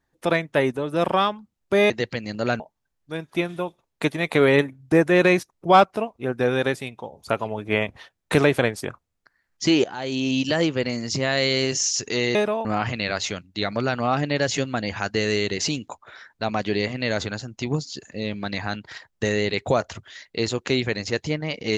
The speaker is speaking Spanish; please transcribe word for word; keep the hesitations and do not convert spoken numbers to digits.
treinta y dos de RAM, pero dependiendo la... no entiendo qué tiene que ver el D D R cuatro y el D D R cinco. O sea, como que, ¿qué es la diferencia? Sí, ahí la diferencia es eh, Pero, nueva generación. Digamos, la nueva generación maneja D D R cinco. La mayoría de generaciones antiguas eh, manejan D D R cuatro. ¿Eso qué diferencia tiene?